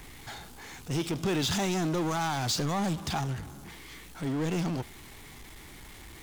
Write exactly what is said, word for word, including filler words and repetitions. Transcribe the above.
But he could put his hand over eyes and say, all right, Tyler, are you ready? I'm going